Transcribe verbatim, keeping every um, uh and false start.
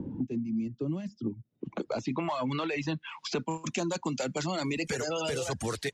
entendimiento nuestro. Así como a uno le dicen, ¿usted por qué anda con tal persona? Mire que pero, pero soporte,